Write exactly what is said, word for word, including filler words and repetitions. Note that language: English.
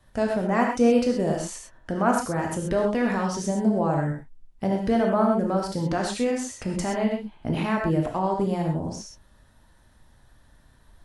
But from that day to this, the muskrats have built their houses in the water, and have been among the most industrious, contented, and happy of all the animals.